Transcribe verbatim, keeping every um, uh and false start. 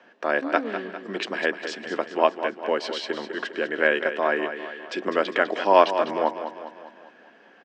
Tai että mm. miksi mä heittäisin hyvät vaatteet pois, jos siinä on yksi pieni reikä. Tai sit mä myös ikään kuin haastan mua